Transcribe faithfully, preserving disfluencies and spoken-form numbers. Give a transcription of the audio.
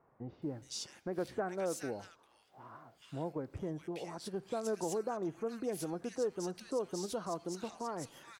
现那个善恶果，哇！魔鬼骗说，哇，这个善恶果会让你分辨什么是对，什么是错，什么是好，什么是坏。